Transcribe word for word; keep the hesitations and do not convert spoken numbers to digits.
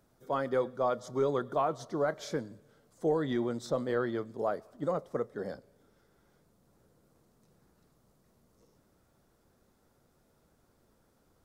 find out God's will or God's direction for you in some area of life? You don't have to put up your hand.